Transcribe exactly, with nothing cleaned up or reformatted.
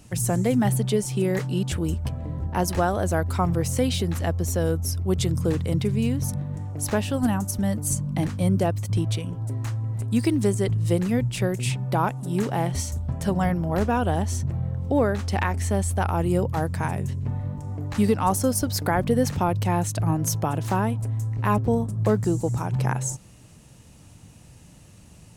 Our Sunday messages here each week, as well as our Conversations episodes, which include interviews, special announcements, and in-depth teaching. You can visit vineyard church dot U S to learn more about us or to access the audio archive. You can also subscribe to this podcast on Spotify, Apple, or Google Podcasts.